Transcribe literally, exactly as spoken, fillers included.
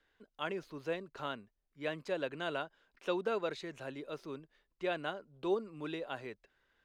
आणि सुझैन खान यांच्या लग्नाला चौदा वर्षे झाली असून त्यांना दोन मुले आहेत.